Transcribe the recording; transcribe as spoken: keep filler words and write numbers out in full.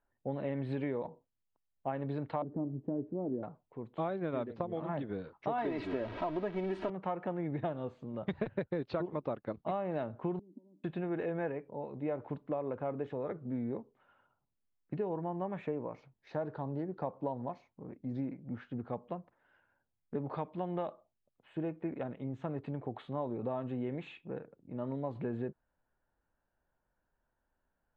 Onu emziriyor. Aynı bizim Tarkan hikayesi var ya. Kurt Aynen abi, tam söylemiyor. onun Aynen. gibi. Çok Aynı benziyor. işte. Ha, bu da Hindistan'ın Tarkan'ı gibi yani aslında. Kur- Çakma Tarkan. Aynen. Kurdun sütünü böyle emerek o diğer kurtlarla kardeş olarak büyüyor. Bir de ormanda ama şey var. Şerkan diye bir kaplan var. Böyle iri, güçlü bir kaplan. Ve bu kaplan da sürekli yani insan etinin kokusunu alıyor. Daha önce yemiş ve inanılmaz lezzetli.